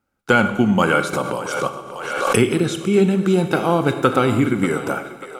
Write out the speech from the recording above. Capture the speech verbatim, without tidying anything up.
Tämän kummajaistapausta. Ei edes pienen pientä aavetta tai hirviötä.